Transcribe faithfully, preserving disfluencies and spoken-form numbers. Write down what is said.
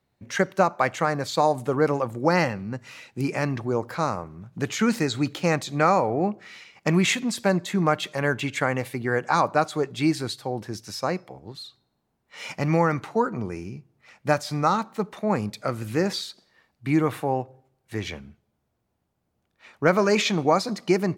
tripped up by trying to solve the riddle of when the end will come. The truth is we can't know, and we shouldn't spend too much energy trying to figure it out. That's what Jesus told his disciples. And more importantly, that's not the point of this beautiful vision. Revelation wasn't given